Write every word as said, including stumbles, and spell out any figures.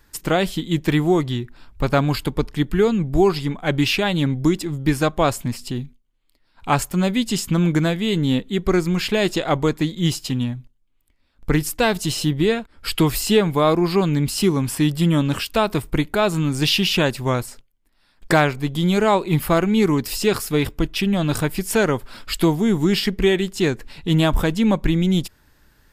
страхи и тревоги, потому что подкреплен Божьим обещанием быть в безопасности. Остановитесь на мгновение и поразмышляйте об этой истине. Представьте себе, что всем вооруженным силам Соединенных Штатов приказано защищать вас. Каждый генерал информирует всех своих подчиненных офицеров, что вы высший приоритет и необходимо применить